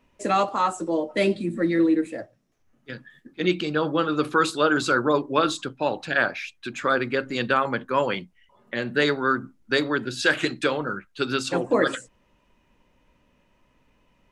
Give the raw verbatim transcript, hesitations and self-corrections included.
it all possible. Thank you for your leadership. Yeah, Kanika, you know, one of the first letters I wrote was to Paul Tash to try to get the endowment going, and they were they were the second donor to this whole project.